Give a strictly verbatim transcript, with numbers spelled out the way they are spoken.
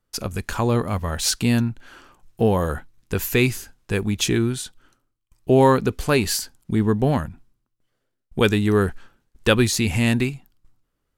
of the color of our skin, or the faith that we choose, or the place we were born. Whether you were W C Handy,